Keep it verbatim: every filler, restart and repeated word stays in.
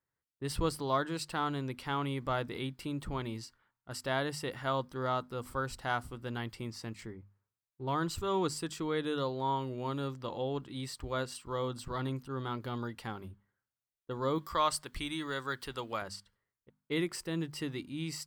This was the largest town in the county by the eighteen twenties, a status it held throughout the first half of the nineteenth century. Lawrenceville was situated along one of the old east-west roads running through Montgomery County. The road crossed the Petey River to the west. It extended to the east